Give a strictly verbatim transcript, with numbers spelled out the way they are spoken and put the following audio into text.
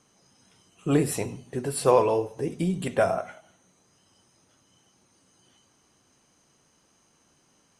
Listen to the solo of the E guitar.